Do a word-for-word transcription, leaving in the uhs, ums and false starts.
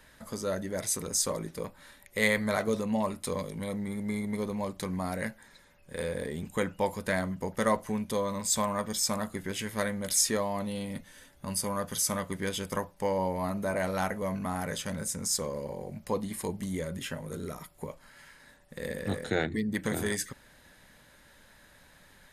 una cosa diversa dal solito e me la godo molto, mi, mi, mi godo molto il mare eh, in quel poco tempo, però appunto non sono una persona a cui piace fare immersioni, non sono una persona a cui piace troppo andare a largo al mare, cioè nel senso un po' di fobia, diciamo, dell'acqua. Ok, Eh, quindi ok. preferisco